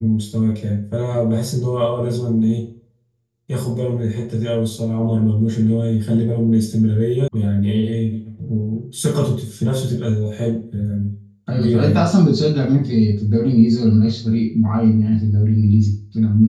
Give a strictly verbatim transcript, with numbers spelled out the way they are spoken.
مستواك يعني. فانا بحس ان هو اه لازم ان ايه ياخد باله من الحته دي قوي الصراحه. عمر مرموش ان هو يخلي باله من الاستمراريه، يعني ايه، وثقته في نفسه تبقى حلو يعني، ايوه. طب كبيره انت يعني. اصلا بتشجع مين في في الدوري الانجليزي، ولا مالكش فريق معين يعني في الدوري الانجليزي كده؟